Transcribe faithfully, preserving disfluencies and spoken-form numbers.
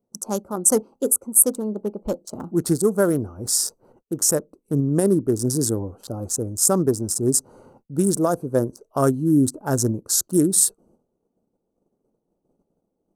take on. So it's considering the bigger picture. Which is all very nice, except in many businesses, or shall I say in some businesses, these life events are used as an excuse